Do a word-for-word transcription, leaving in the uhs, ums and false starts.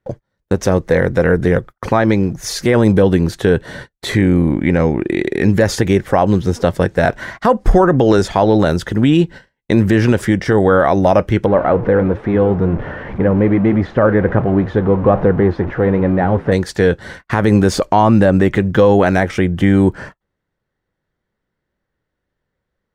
that's out there that are they're climbing, scaling buildings to to you know investigate problems and stuff like that. How portable is HoloLens? Can we envision a future where a lot of people are out there in the field and you know maybe maybe started a couple of weeks ago, got their basic training, and now thanks to having this on them, they could go and actually do